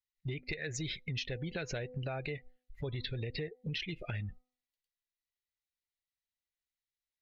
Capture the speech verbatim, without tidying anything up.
legte er sich in stabiler Seitenlage vor die Toilette und schlief ein.